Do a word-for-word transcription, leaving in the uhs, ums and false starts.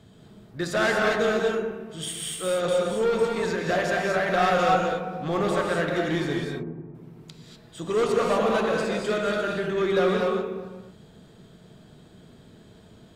Decide whether uh, sucrose is disaccharide or monosaccharide. Give reason. Sucrose का formula क्या? C twelve H twenty two eleven.